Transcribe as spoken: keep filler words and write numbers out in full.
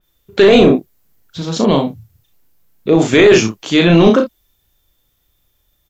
Tenho sensação não. Eu vejo que ele nunca